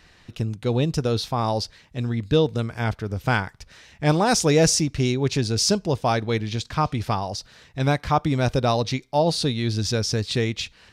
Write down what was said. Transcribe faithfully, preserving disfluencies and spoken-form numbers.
You can go into those files and rebuild them after the fact. And lastly, S C P, which is a simplified way to just copy files. And that copy methodology also uses S S H